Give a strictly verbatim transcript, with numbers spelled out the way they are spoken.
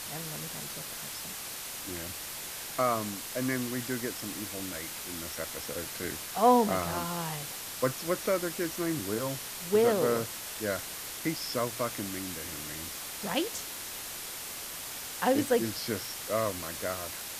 and many times with us. So. Yeah. Um, and then we do get some evil Nate in this episode too. Oh my um, god. What's what's the other kid's name? Will? Will. The, yeah. He's so fucking mean to him, man. Right? I was it, like... It's just, oh my god.